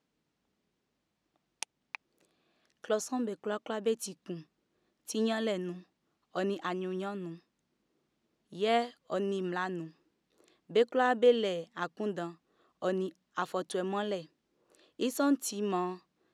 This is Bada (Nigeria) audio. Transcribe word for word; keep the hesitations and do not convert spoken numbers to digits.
Kloson be klakla be tikun tinyalenu oni anyonyonu ye oni mlanu bekloa bele akundan oni afotuemole isonti mo